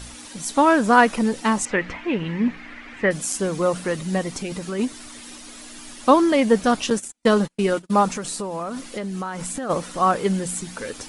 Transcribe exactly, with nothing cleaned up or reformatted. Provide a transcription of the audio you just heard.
"As far as I can ascertain," said Sir Wilfrid meditatively, "only the Duchess Delafield Montresor and myself are in the secret.